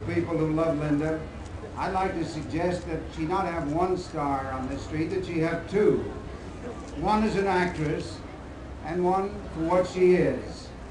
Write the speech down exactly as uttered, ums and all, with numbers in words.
People of love Linda, I'd like to suggest that she not have one star on this street, that she have two. One as an actress, and one for what she is.